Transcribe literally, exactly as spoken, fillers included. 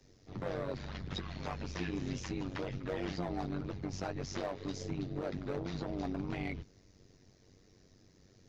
To see, you see what goes on, and look inside yourself and see what goes on. The man